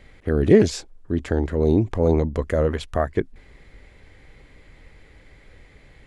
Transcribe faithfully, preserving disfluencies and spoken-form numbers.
"Here it is," returned Helene, pulling a book out of his pocket.